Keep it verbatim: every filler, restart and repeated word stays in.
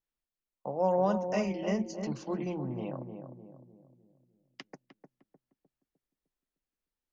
Ɣur-went ay llant tenfulin-nni.